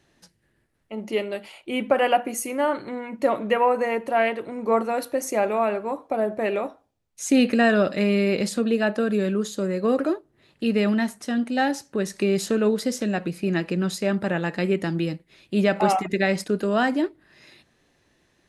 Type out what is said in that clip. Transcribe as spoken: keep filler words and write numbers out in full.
Entiendo. Y para la piscina, mm, te- ¿debo de traer un gordo especial o algo para el pelo? Sí, claro, eh, es obligatorio el uso de gorro y de unas chanclas pues que solo uses en la piscina, que no sean para la calle también. Y ya pues te Ah, traes tu toalla